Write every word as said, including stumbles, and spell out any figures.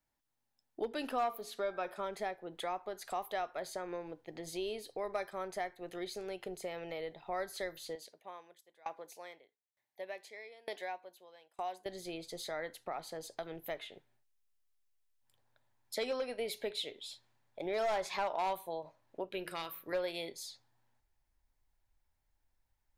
Whooping cough is spread by contact with droplets coughed out by someone with the disease or by contact with recently contaminated hard surfaces upon which the droplets landed. The bacteria in the droplets will then cause the disease to start its process of infection. Take a look at these pictures and realize how awful whooping cough really is.